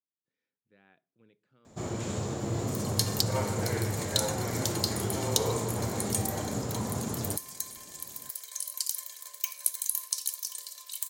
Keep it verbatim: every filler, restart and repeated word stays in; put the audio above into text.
that when it comes